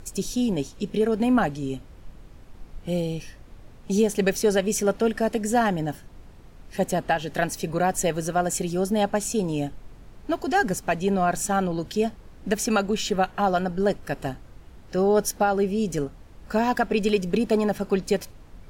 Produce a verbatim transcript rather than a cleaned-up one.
стихийной и природной магии. Эх, если бы все зависело только от экзаменов. Хотя та же трансфигурация вызывала серьезные опасения. Но куда господину Арсану Луке до всемогущего Алана Блэккота? Тот спал и видел, как определить Британи на факультет